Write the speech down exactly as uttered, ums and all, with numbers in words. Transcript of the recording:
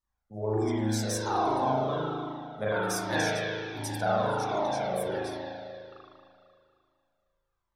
voluminöses Haar bekommen, wenn man es wäscht und sich dadurch statisch auffällt.